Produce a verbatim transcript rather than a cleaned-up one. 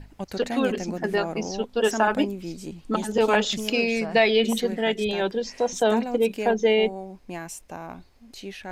Otoczenie tego dworu, sama pani widzi. Mas eu acho que daí a gente entraria em outra situação, teria que fazer miasta, cisza